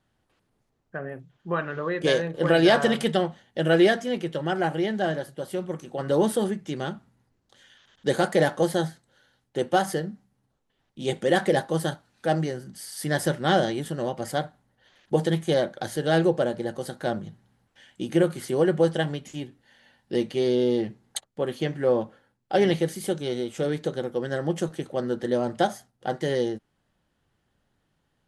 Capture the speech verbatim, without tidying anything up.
Está bien. Bueno, lo voy a tener en Que en realidad tenés cuenta. que to- en realidad tienes que tomar las riendas de la situación porque cuando vos sos víctima, dejás que las cosas te pasen y esperás que las cosas cambien sin hacer nada y eso no va a pasar. Vos tenés que ha- hacer algo para que las cosas cambien. Y creo que si vos le podés transmitir de que, por ejemplo, hay un ejercicio que yo he visto que recomiendan muchos que es cuando te levantás, antes de